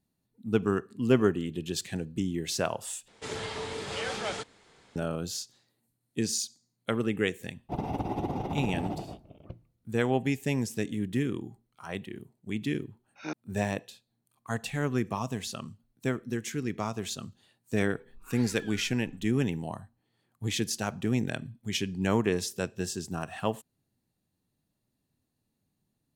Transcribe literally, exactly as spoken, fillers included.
liber- liberty to just kind of be yourself. Those is a really great thing. And there will be things that you do, I do, we do, that are terribly bothersome. They're they're truly bothersome. They're things that we shouldn't do anymore. We should stop doing them. We should notice that this is not helpful.